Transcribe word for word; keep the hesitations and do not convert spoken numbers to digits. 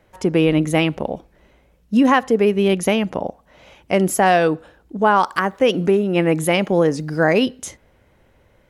to be an example. You have to be the example. And so while I think being an example is great,